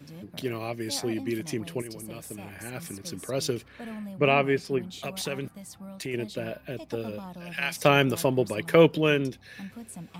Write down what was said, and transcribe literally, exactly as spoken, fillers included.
You know, obviously you beat a team twenty-one nothing and a half, and it's impressive. But obviously up seventeen at that at the at halftime, the fumble by Copeland.